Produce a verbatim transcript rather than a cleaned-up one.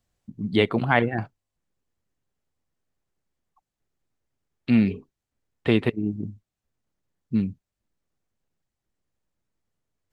Vậy cũng hay ha. Ừ, thì thì ừ.